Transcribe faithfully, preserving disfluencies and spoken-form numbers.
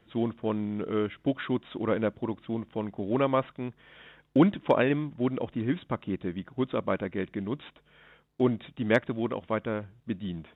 von äh, Spuckschutz oder in der Produktion von Corona-Masken. Und vor allem wurden auch die Hilfspakete wie Kurzarbeitergeld genutzt und die Märkte wurden auch weiter bedient.